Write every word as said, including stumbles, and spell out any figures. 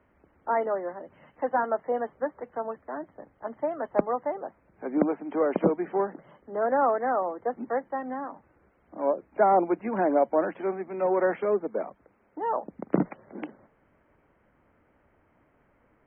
I know you're honey. Because I'm a famous mystic from Wisconsin. I'm famous. I'm real famous. Have you listened to our show before? No, no, no. Just the first time now. Oh, Don, would you hang up on her? She doesn't even know what our show's about. No.